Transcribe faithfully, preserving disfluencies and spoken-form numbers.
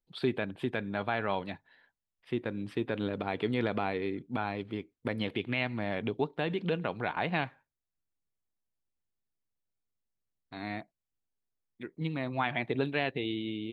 Si tình, si tình là viral nha. Si tình, si tình là bài kiểu như là bài bài Việt, bài nhạc Việt Nam mà được quốc tế biết đến rộng rãi ha. À, nhưng mà ngoài Hoàng Thị Linh ra thì